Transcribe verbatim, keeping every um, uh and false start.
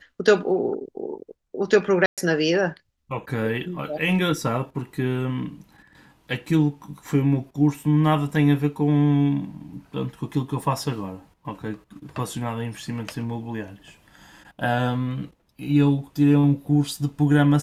o teu, o, o teu progresso na vida. Ok, é engraçado porque hum, aquilo que foi o meu curso nada tem a ver com, portanto, com aquilo que eu faço agora, ok? Relacionado a investimentos imobiliários. Hum, E eu tirei um curso de programação